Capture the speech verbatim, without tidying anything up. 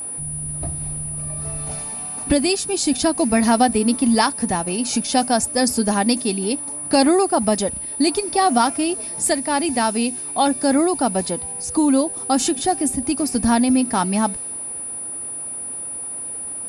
प्रदेश में शिक्षा को बढ़ावा देने के लाख दावे, शिक्षा का स्तर सुधारने के लिए करोड़ों का बजट, लेकिन क्या वाकई सरकारी दावे और करोड़ों का बजट स्कूलों और शिक्षा की स्थिति को सुधारने में कामयाब